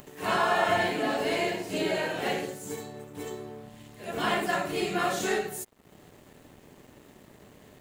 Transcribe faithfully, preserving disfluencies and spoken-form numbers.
Keiner wählt hier rechts. Gemeinsam Klimaschutz.